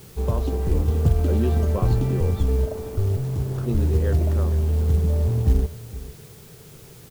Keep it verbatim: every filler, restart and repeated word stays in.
Fossil fuels, or using fossil fuels, the cleaner the air becomes.